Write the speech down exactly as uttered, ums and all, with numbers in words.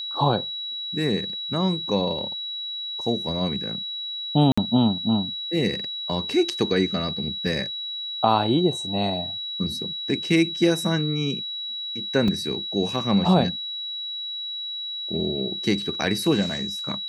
はい。で、なんか買おうかなみたいな。うんうんうん。で、あ、ケーキとかいいかなと思って、ああ、いいですね。そうですよ。で、ケーキ屋さんに行ったんですよ。こう、母の日に、はい。こう、ケーキとかありそうじゃないですか。